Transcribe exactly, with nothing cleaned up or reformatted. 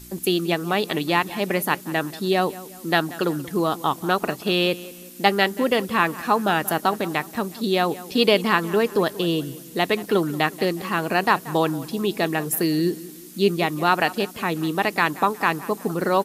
จีนยังไม่อนุญาตให้บริษัทนำเที่ยวนำกลุ่มทัวร์ออกนอกประเทศดังนั้นผู้เดินทางเข้ามาจะต้องเป็นนักท่องเที่ยวที่เดินทางด้วยตัวเองและเป็นกลุ่มนักเดินทางระดับบนที่มีกำลังซื้อยืนยันว่าประเทศไทยมีมาตรการป้องกันควบคุมโรค